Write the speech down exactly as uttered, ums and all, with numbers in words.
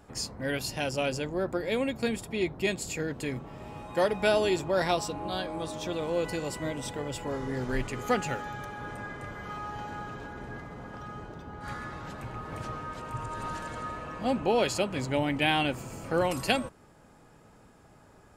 Meredith has eyes everywhere, but anyone who claims to be against her to guard a Bally's warehouse at night. We must ensure their loyalty, lest Meredith discover us before we are ready to confront her. Oh boy, something's going down if her own temp.